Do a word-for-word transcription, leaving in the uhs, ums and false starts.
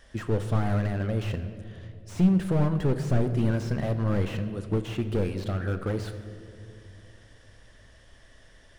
usual fire and animation, seemed formed to excite the innocent admiration with which she gazed on her graceful